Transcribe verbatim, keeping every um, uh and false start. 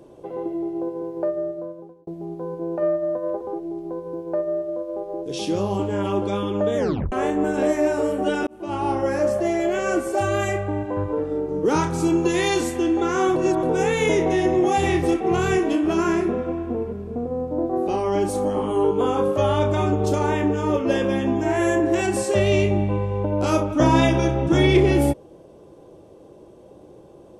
The shore now gone behind the hills, the forest in our sight, rocks and distant mountains bathed in waves of blinding light. Forests from afar gone chime, no living man has seen a private prehistory.